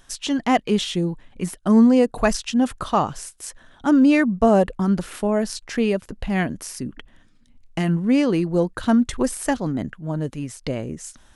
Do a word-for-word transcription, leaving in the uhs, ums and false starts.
The question at issue is only a question of costs, a mere bud on the forest tree of the parent suit, and really will come to a settlement one of these days.